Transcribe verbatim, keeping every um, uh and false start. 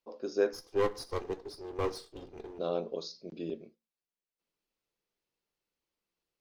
fortgesetzt wird, dann wird es niemals Frieden im Nahen Osten geben.